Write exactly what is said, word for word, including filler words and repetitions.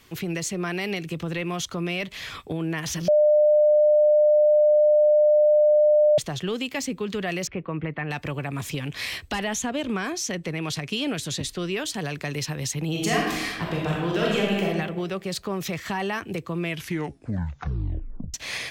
Un fin de semana en el que podremos comer unas estas lúdicas y culturales que completan la programación. Para saber más, eh, tenemos aquí en nuestros estudios a la alcaldesa de Senilla, a Pepa Argudo y a Micaela Argudo, que es concejala de Comercio.